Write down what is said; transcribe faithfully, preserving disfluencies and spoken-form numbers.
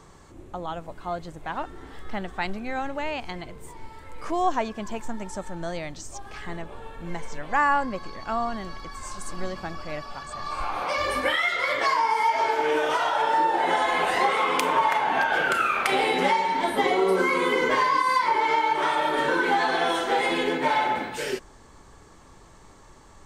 a lot of what college is about, kind of finding your own way, and it's cool how you can take something so familiar and just kind of mess it around, make it your own, and it's just a really fun creative process.